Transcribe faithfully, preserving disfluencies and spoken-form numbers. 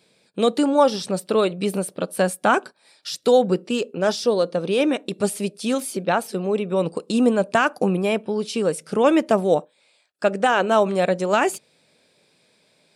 Но ты можешь настроить бизнес-процесс так, чтобы ты нашел это время и посвятил себя своему ребенку. Именно так у меня и получилось. Кроме того, когда она у меня родилась,